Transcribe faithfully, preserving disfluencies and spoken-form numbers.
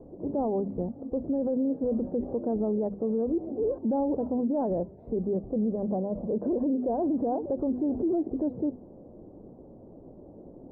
Udało się. Po prostu najważniejsze, żeby ktoś pokazał, jak to zrobić i dał taką wiarę w siebie. Podziwiam pana tutaj, Koralika, za taką cierpliwość i też cierpliwość.